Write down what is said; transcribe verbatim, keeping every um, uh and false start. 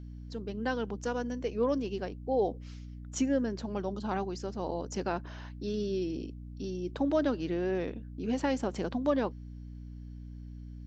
좀 맥락을 못 잡았는데 이런 얘기가 있고 지금은 정말 너무 잘하고 있어서 제가 이, 이 통번역 일을 이 회사에서 제가 통번역